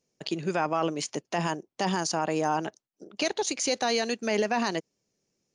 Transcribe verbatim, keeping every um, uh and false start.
hyvä valmiste tähän, tähän sarjaan. Kertoisitko Etaija nyt meille vähän, että